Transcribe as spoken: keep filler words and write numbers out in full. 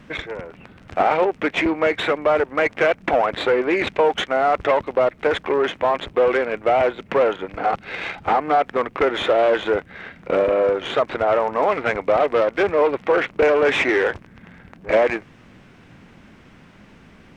I hope that you make somebody make that point. Say, these folks now talk about fiscal responsibility and advise the president. Now, I'm not going to criticize uh, uh, something I don't know anything about, but I do know the first bill this year added